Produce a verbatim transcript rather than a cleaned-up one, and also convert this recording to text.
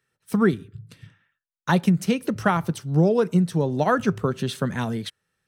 Three, I can take the profits, roll it into a larger purchase from AliExpress.